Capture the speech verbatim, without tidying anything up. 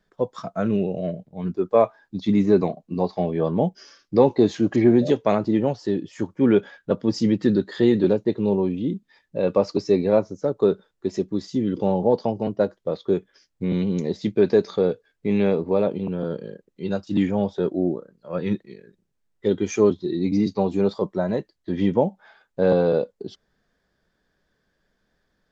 propre à nous. On, on ne peut pas l'utiliser dans notre environnement. Donc, euh, ce que je veux dire par l'intelligence, c'est surtout le- la possibilité de créer de la technologie, euh, parce que c'est grâce à ça que, que c'est possible qu'on rentre en contact. Parce que hum, si peut-être euh, une, voilà, une, euh, une intelligence ou euh, une- quelque chose existe dans une autre planète de vivant, euh,